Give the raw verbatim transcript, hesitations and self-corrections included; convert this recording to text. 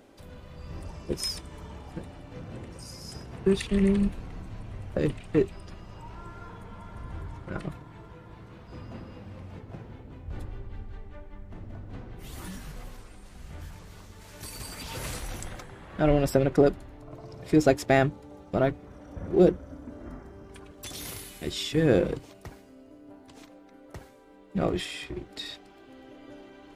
It's positioning. I hit. No. I don't want to summon a clip. It feels like spam, but I would. I should. Oh shoot.